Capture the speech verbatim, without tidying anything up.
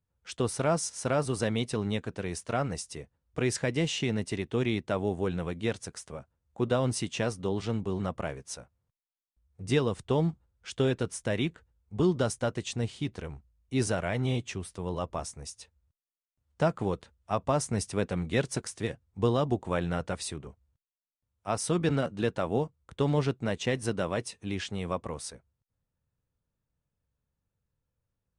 что Сраз сразу заметил некоторые странности, происходящие на территории того вольного герцогства, куда он сейчас должен был направиться. Дело в том, что этот старик был достаточно хитрым и заранее чувствовал опасность. Так вот, опасность в этом герцогстве была буквально отовсюду. Особенно для того, кто может начать задавать лишние вопросы.